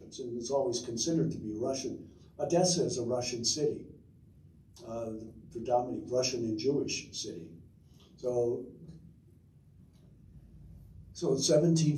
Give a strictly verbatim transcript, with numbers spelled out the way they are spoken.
and it's always considered to be Russian. Odessa is a Russian city, uh, predominantly Russian and Jewish city. So, so seventeen